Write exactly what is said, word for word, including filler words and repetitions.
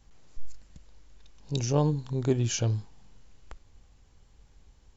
джон гришэм